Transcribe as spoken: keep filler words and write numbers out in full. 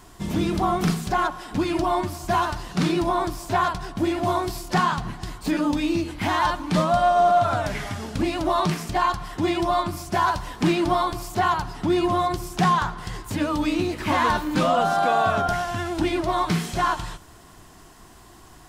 We won't stop, we won't stop, we won't stop, we won't stop till we have more. We won't stop, we won't stop, we won't stop, we won't stop till we have more. We won't stop.